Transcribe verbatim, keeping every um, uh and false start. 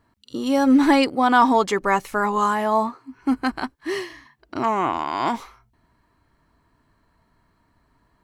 You might want to hold your breath for a while. Aww.